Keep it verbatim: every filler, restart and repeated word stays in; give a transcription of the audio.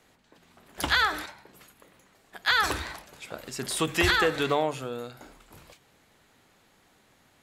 Je sais pas, essayer de sauter peut-être dedans, je...